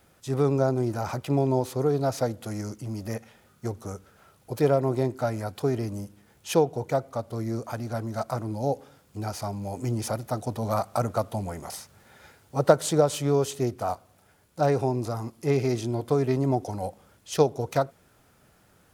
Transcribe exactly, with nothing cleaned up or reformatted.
自分が脱いだ履物を揃えなさいという意味で、よくお寺の玄関やトイレに証拠却下という張り紙があるのを皆さんも目にされたことがあるかと思います。私が修行していた大本山永平寺のトイレにもこの証拠却下